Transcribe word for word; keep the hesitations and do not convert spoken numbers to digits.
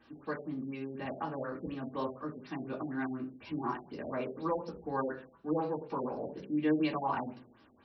person do that other, you know, book or just kind of on your own cannot do, right? Real support, real referrals. If you know me at all, I